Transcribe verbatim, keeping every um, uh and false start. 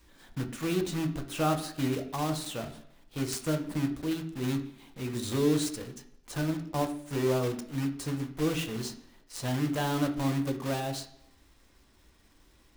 Retreating Petrovsky Ostrov, he stood completely exhausted, turned off the road into the bushes, sank down upon the grass,